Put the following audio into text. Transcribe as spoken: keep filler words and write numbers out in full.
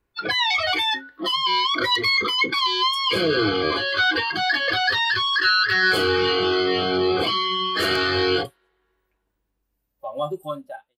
หวังว่าทุกคนจะ